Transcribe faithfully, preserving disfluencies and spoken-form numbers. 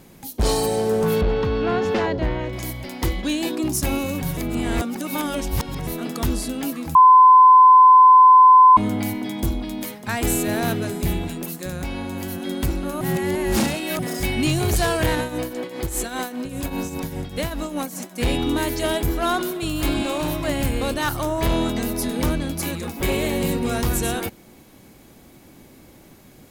Lost date, weekend so yam du mange, un comme zumbi. I serve a living God. News around, sad news. Devil wants to take my joy from me. No way, but I hold on to, hold on to the way. What's up?